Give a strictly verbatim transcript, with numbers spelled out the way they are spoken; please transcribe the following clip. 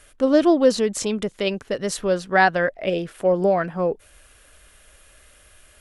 The little wizard seemed to think that this was rather a forlorn hope.